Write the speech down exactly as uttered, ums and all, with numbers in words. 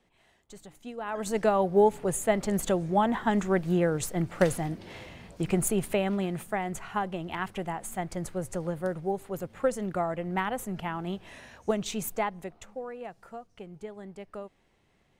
Just a few hours ago, Wolf was sentenced to one hundred years in prison. You can see family and friends hugging after that sentence was delivered. Wolf was a prison guard in Madison County when she stabbed Victoria Cook and Dylan Dicko.